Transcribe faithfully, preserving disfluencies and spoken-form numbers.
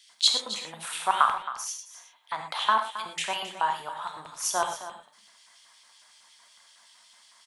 children of frogs, and tough and trained by your humble servant.